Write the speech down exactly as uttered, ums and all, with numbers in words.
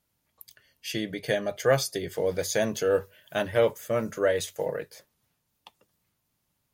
She became a trustee for the Center and helped fundraise for it.